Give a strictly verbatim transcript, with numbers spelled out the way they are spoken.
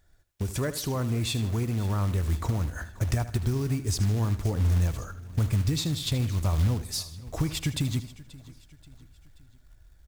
With threats to our nation waiting around every corner, adaptability is more important than ever. When conditions change without notice, quick strategic